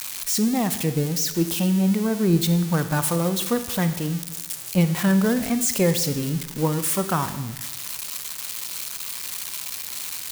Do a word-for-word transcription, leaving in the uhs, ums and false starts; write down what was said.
Soon after this, we came into a region where buffaloes were plenty, and hunger and scarcity were forgotten.